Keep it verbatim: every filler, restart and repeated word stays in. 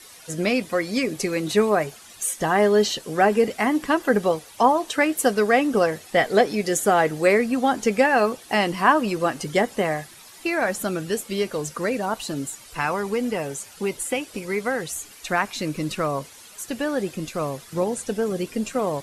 is made for you to enjoy. Stylish, rugged, and comfortable, all traits of the Wrangler that let you decide where you want to go and how you want to get there. Here are some of this vehicle's great options: power windows with safety reverse, traction control, stability control, roll stability control,